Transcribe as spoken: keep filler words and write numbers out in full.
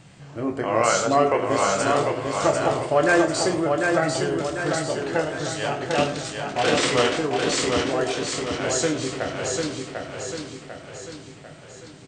All right, that's probably right now. By now you can see we're down to Christoph Kurtz. Let's slow, let's slow, as soon as you can, as soon as you can, as soon as you can, as soon as you can.